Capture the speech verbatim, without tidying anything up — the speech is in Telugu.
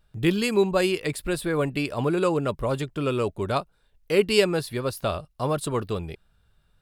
ఢిల్లీ ముంబయి ఎక్స్ప్రెస్వే వంటి అమలులో ఉన్న ప్రాజెక్టులలో కూడా ఏటీఎంఎస్ వ్యవస్థ అమర్చబడుతోంది.